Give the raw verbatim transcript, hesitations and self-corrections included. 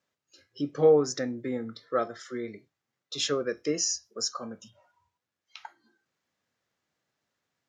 He paused and beamed rather freely, to show that this was comedy.